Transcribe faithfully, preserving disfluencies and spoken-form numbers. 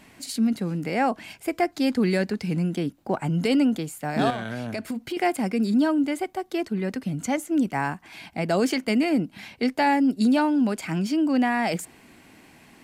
주시면 좋은데요. 세탁기에 돌려도 되는 게 있고 안 되는 게 있어요. 예. 그러니까 부피가 작은 인형들 세탁기에 돌려도 괜찮습니다. 넣으실 때는 일단 인형 뭐 장신구나